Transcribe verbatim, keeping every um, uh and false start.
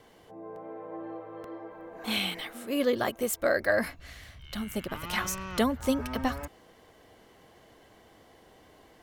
Man, I really like this burger. Don't think about the cows. Don't think about...